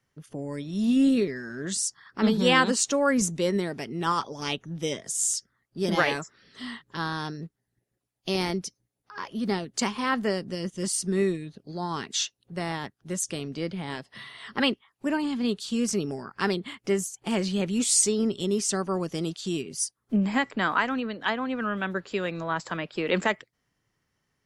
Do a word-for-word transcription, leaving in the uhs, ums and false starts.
for years. I mean, mm-hmm. yeah, the story's been there, but not like this, you know? Right. Um, and, uh, you know, to have the, the, the smooth launch that this game did have. I mean, we don't have any queues anymore. I mean, does, has, have you seen any server with any queues? Heck no. I don't even, I don't even remember queuing the last time I queued. In fact,